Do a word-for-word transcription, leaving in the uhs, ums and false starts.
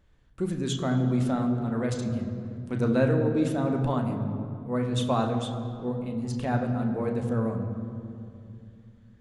Proof of this crime will be found on arresting him, for the letter will be found upon him, or at his father's, or in his cabin on board the Pharaon.